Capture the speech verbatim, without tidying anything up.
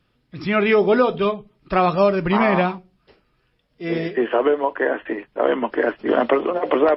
El señor Diego Coloto, trabajador de primera. Ah, eh, sí, sí, sabemos que es así, sabemos que es así. Una persona, una persona